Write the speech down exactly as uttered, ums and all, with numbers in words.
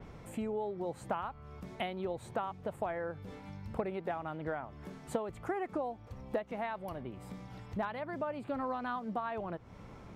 fuel will stop and you'll stop the fire putting it down on the ground. So it's critical that you have one of these. Not everybody's going to run out and buy one of these.